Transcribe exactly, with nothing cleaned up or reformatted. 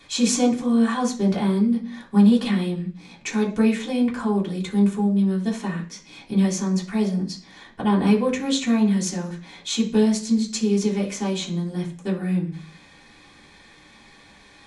She sent for her husband and, when he came, tried briefly and coldly to inform him of the fact in her son's presence, but unable to restrain herself, she burst into tears of vexation and left the room.